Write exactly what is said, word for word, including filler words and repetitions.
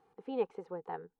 The Phoenix is with them.